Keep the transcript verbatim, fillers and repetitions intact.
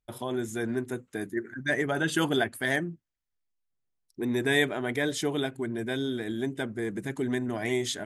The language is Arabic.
خالص ان انت ت- تبقى ده يبقى ده شغلك، فاهم؟ ان ده يبقى مجال شغلك، وان ده ال- اللي انت ب- بتاكل منه عيش